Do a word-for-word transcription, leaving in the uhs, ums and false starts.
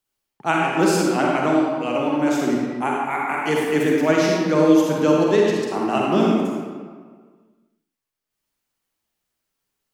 I, listen, I, I don't I don't want to mess with you. I, I, if, if inflation goes to double digits, I'm not moved.